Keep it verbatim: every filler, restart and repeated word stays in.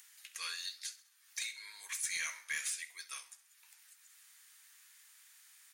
dweud dim wrthi am beth ddigwyddodd.